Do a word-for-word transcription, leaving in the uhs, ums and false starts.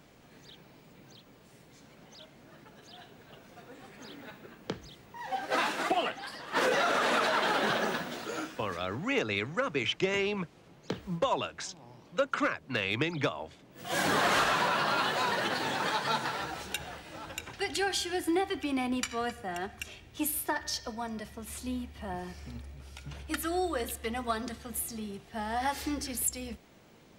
For a really rubbish game, bollocks, the crap name in golf. But Joshua's never been any bother. He's such a wonderful sleeper. He's always been a wonderful sleeper, hasn't he, Steve?